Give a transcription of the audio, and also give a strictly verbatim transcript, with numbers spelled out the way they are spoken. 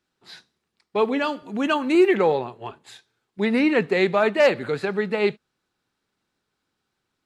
But we don't, we don't need it all at once. We need it day by day, because every day